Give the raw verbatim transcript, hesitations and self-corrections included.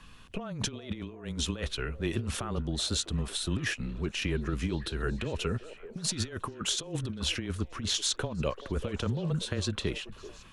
Applying to Lady Loring's letter the infallible system of solution which she had revealed to her daughter, Missus Eyrecourt solved the mystery of the priest's conduct without a moment's hesitation.